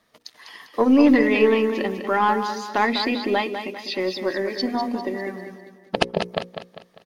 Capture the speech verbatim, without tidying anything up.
Only the railings and bronze star-shaped light fixtures were original to the room.